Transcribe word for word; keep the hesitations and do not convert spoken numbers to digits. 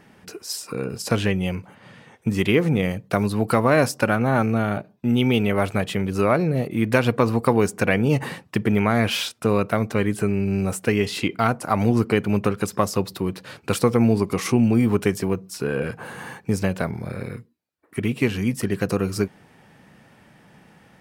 с сожжением деревни, там звуковая сторона, она не менее важна, чем визуальная, и даже по звуковой стороне ты понимаешь, что там творится настоящий ад, а музыка этому только способствует. Да что там музыка, шумы, вот эти вот, э, не знаю, там, э, крики жителей, которых... За...